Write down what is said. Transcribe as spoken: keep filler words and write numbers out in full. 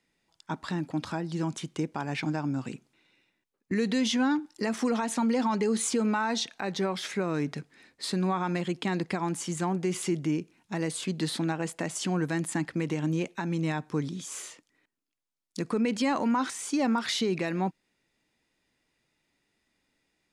après un contrôle d'identité par la gendarmerie. Le deux juin, la foule rassemblée rendait aussi hommage à George Floyd, ce noir américain de quarante-six ans décédé à la suite de son arrestation le vingt-cinq mai dernier à Minneapolis. Le comédien Omar Sy a marché également.